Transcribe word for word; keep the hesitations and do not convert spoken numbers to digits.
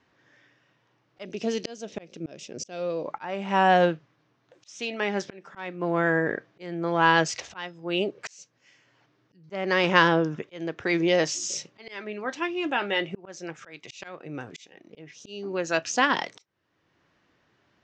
And because it does affect emotion. So I have seen my husband cry more in the last five weeks than I have in the previous. And I mean, we're talking about men who wasn't afraid to show emotion. If he was upset,